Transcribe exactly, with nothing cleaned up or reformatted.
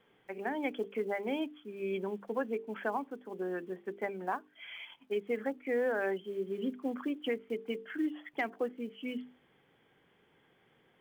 il y a quelques années qui donc propose des conférences autour de, de ce thème-là. Et c'est vrai que euh, j'ai, j'ai vite compris que c'était plus qu'un processus